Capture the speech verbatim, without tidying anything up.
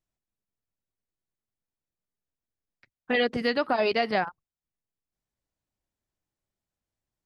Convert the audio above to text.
Pero a ti te tocaba ir allá.